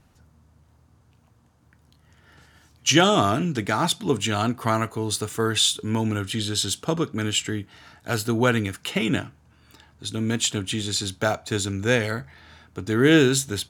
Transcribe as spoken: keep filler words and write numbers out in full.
John, the Gospel of John, chronicles the first moment of Jesus' public ministry as the wedding of Cana. There's no mention of Jesus' baptism there, but there is this